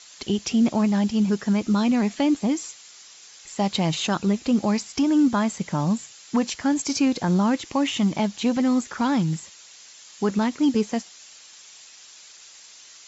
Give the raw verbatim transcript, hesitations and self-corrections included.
eighteen or nineteen who commit minor offenses, such as shoplifting or stealing bicycles, which constitute a large portion of juveniles' crimes, would likely be sus-